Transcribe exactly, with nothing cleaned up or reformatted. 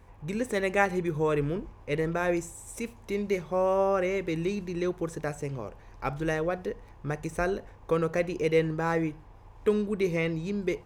gilla Sénégal heɓi hoore mum eɗen mbawi siftinde hooreɓe leydi Léopold Sédar Senghor Abdoulaye Wade Macky Sall kono kadi eɗen mbawi tongude hen yimɓe